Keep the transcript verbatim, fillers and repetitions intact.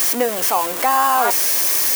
หนึ่งสองเก้า